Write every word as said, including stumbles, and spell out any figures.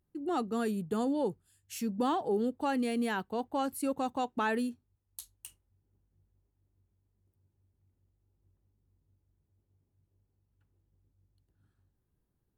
ní gbọ̀ngàn ìdánwò, ṣùgbọ́n òun kọ́ ni ẹni àkọ́kọ́ tí ó kọ́kọ́ parí.